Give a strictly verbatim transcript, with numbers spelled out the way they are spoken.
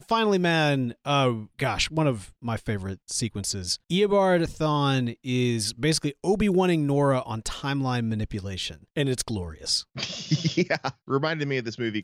finally, man, uh, gosh, one of my favorite sequences. Eobard Thawne is basically Obi-Waning Nora on timeline manipulation, and it's glorious. Yeah, reminded me of this movie